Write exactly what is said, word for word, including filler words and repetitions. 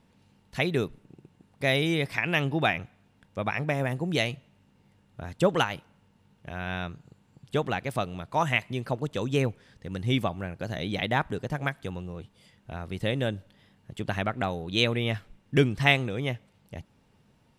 thấy được cái khả năng của bạn, và bạn bè bạn cũng vậy. À, chốt lại à, chốt lại cái phần mà có hạt nhưng không có chỗ gieo, thì mình hy vọng rằng có thể giải đáp được cái thắc mắc cho mọi người. À, vì thế nên chúng ta hãy bắt đầu gieo đi nha, đừng than nữa nha.